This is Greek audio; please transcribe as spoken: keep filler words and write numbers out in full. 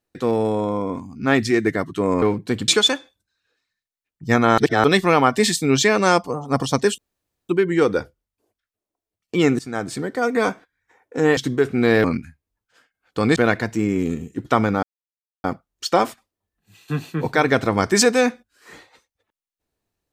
το νάιτ τζι έντεκα που το, το, το εκυψιώσε για να, για να τον έχει προγραμματίσει στην ουσία να, να προστατεύσει τον Baby Yoda. Γίνεται συνάντηση με Κάργα, ε, στην πέφτουν τον ίσπερα κάτι υπτάμενα staff, ο Κάργα τραυματίζεται